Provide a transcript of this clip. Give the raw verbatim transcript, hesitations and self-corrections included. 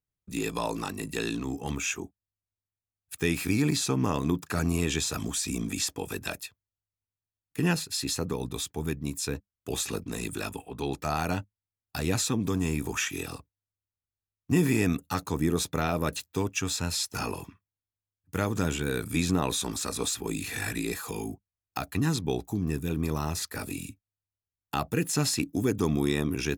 dieval na nedeľnú omšu. V tej chvíli som mal nutkanie, že sa musím vyspovedať. Kňaz si sadol do spovednice, poslednej vľavo od oltára, a ja som do nej vošiel. Neviem, ako vyrozprávať to, čo sa stalo. Pravda, že vyznal som sa zo svojich hriechov a kňaz bol ku mne veľmi láskavý. A predsa si uvedomujem, že